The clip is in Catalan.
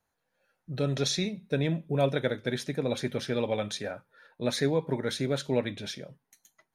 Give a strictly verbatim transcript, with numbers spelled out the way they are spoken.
Doncs ací tenim una altra característica de la situació del valencià: la seua progressiva escolarització.